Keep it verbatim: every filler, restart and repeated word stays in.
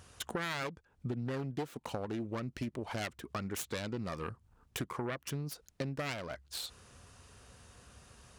Describe the known difficulty one people have to understand another, to corruptions and dialects.